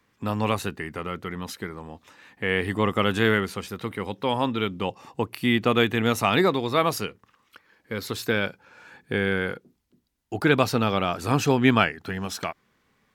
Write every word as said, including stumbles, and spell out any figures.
名乗らせていただいておりますけれども、えー、日頃から ジェイウェーブ そして トキオ ホットハンドレッド お聞きいただいている皆さんありがとうございます。えー、そして、えー、遅ればせながら残暑見舞いといいますか、